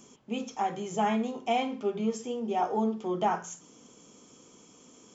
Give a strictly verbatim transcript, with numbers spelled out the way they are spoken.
which are designing and producing their own products.